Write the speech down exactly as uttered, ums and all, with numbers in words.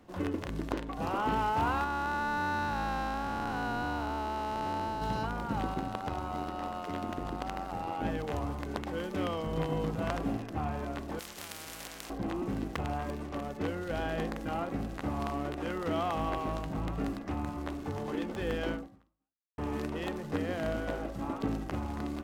I want you to know that I understand for the right, not for the wrong. Go in there, in here.